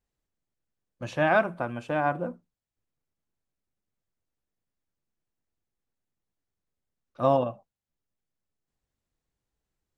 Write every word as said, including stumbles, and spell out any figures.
مشاعر، بتاع المشاعر ده. اه.